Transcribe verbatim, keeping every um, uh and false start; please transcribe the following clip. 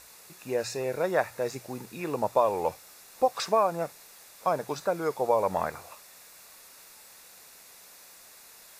Ja se räjähtäisi kuin ilmapallo. Poks vaan ja aina kun sitä lyö kovalla mailalla.